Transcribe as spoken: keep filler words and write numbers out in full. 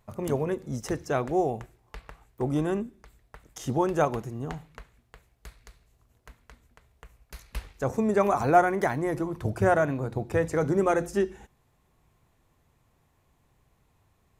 그럼 요거는 이체자고 여기는 기본자거든요. 자, 훈민정음 알라라는 게 아니에요. 결국 독해하라는 거예요. 독해. 제가 눈이 말했듯이